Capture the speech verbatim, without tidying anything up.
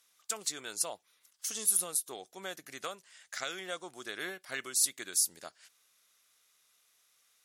확정 지으면서 추신수 선수도 꿈에 그리던 가을 야구 무대를 밟을 수 있게 됐습니다.